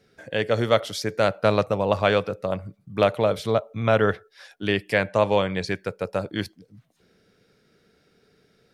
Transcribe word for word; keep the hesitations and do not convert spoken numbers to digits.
eikä hyväksy sitä, että tällä tavalla hajotetaan Black Lives Matter-liikkeen tavoin, niin sitten tätä yht-